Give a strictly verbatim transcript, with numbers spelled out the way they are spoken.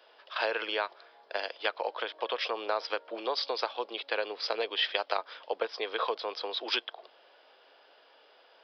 Herlia jako okres potoczną nazwę północno-zachodnich terenów znanego świata, obecnie wychodzącą z użytku.